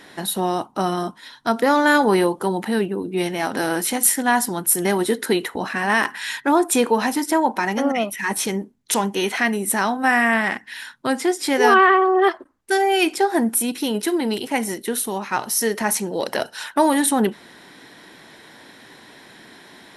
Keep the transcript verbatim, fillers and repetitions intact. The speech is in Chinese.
他说呃呃不用啦，我有跟我朋友有约了的，下次啦什么之类，我就推脱他啦。然后结果他就叫我把那个奶嗯，茶钱转给他，你知道吗？我就觉得。哇，对，就很极品，就明明一开始就说好是他请我的，然后我就说你